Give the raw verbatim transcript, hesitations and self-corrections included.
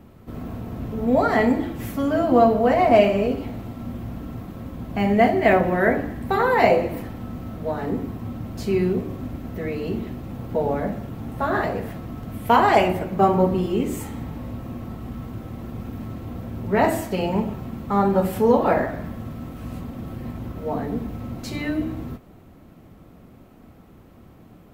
One flew away, and then there were five. One, two, three, four, five. Five bumblebees resting on the floor. One, two,